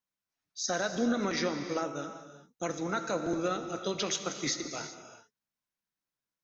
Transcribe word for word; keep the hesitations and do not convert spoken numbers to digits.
Serà d'una major amplada per donar cabuda a tots els participants.